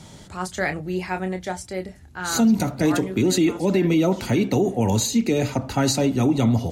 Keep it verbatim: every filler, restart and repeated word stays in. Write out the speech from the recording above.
辛格繼續表示，我哋未有睇到俄羅斯嘅核態勢有任何